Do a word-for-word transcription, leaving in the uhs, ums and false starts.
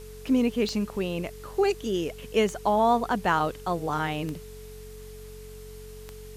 Communication Queen Quickie is all about aligned